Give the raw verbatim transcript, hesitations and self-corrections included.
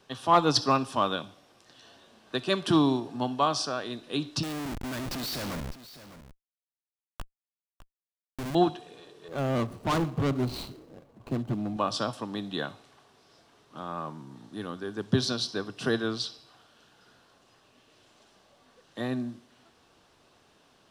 my father's grandfather. They came to Mombasa in eighteen ninety-seven. They moved, uh, five brothers came to Mombasa from India. Um, you know, they're, they're business, they were traders. And